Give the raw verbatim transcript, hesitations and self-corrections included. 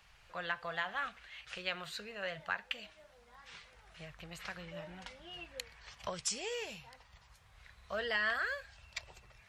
con la colada que ya hemos subido del parque. Mirad que me está ayudando. Oye, hola.